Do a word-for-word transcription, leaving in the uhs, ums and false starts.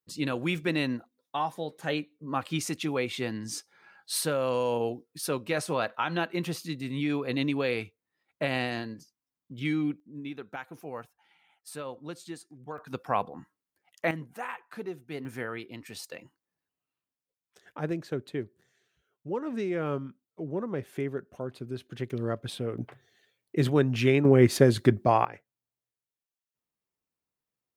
you know, we've been in awful tight Maquis situations. So, so guess what? I'm not interested in you in any way, and you neither, back and forth. So let's just work the problem. And that could have been very interesting. I think so too. One of the, um, one of my favorite parts of this particular episode is when Janeway says goodbye.